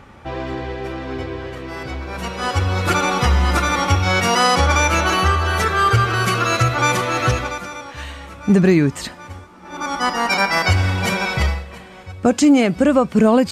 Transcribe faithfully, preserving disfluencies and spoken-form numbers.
Dobro jutro. Počinje prvo proleće